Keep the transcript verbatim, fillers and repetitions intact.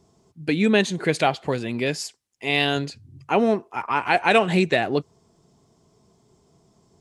but you mentioned Kristaps Porzingis, and I won't. I, I I don't hate that. Look,